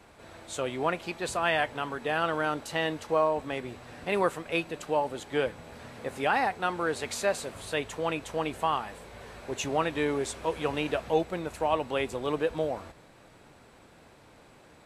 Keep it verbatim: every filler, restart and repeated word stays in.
So you want to keep this I A C number down around ten, twelve, maybe anywhere from eight to twelve is good. If the I A C number is excessive, say twenty, twenty-five, what you want to do is oh, you'll need to open the throttle blades a little bit more.